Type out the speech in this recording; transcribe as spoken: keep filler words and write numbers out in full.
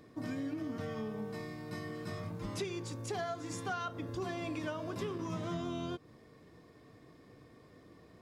Teacher tells you stop, you playing, get on with your work.